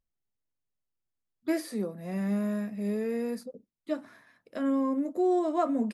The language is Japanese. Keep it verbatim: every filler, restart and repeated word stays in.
ですよね。へえ、そじゃ、あの、向こうはもう